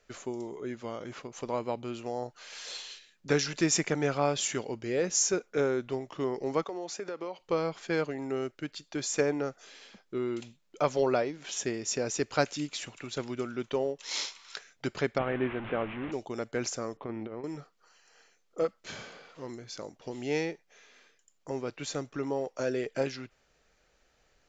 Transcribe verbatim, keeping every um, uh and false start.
Il faut, il va, il faut- faudra avoir besoin d'ajouter ces caméras sur O B S. Euh, donc, euh, on va commencer d'abord par faire une petite scène euh, avant live. C'est, c'est assez pratique, surtout ça vous donne le temps de préparer les interviews. Donc, on appelle ça un countdown. Hop, on met ça en premier. On va tout simplement aller ajouter